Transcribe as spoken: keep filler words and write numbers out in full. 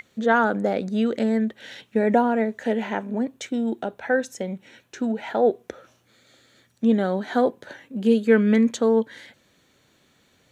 job that you and your daughter could have went to a person to help, you know, help get your mental